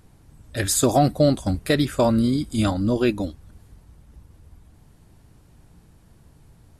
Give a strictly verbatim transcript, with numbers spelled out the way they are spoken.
Elle se rencontre en Californie et en Oregon.